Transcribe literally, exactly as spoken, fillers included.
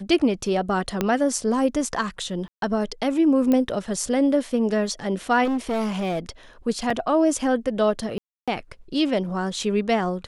dignity about her mother's slightest action, about every movement of her slender fingers and fine fair head, which had always held the daughter in check, even while she rebelled.